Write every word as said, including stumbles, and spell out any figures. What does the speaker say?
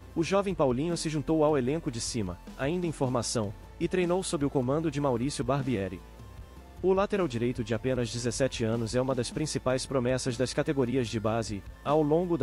O jovem Paulinho se juntou ao elenco de cima, ainda em formação, e treinou sob o comando de Maurício Barbieri. O lateral direito de apenas dezessete anos é uma das principais promessas das categorias de base, ao longo da